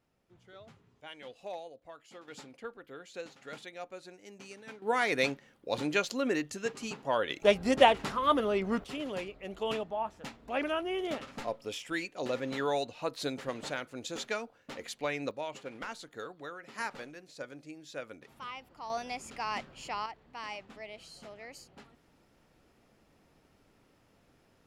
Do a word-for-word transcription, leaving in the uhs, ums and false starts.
Nathaniel Hall, a Park Service interpreter, says dressing up as an Indian and rioting wasn't just limited to the Tea Party. They did that commonly, routinely in colonial Boston. Blame it on the Indians. Up the street, eleven-year-old Hudson from San Francisco explained the Boston Massacre where it happened in seventeen seventy. Five colonists got shot by British soldiers.